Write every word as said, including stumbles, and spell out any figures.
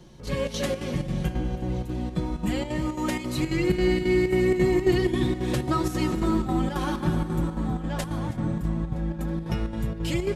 Mais où es-tu dans ces moments-là qui